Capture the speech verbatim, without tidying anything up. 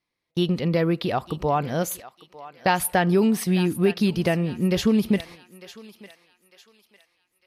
Gegend, in der Ricky auch geboren ist, dass dann Jungs wie Ricky, die dann in der Schule nicht mit